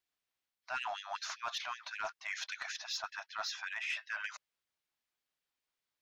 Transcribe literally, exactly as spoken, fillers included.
Dan huwa mod faċli u interattiv ta' kif tista' titrasferixxi dil-informazzjoni.